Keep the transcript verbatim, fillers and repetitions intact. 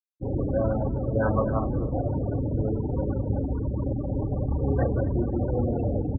ยามบังคับในปฏิบัติ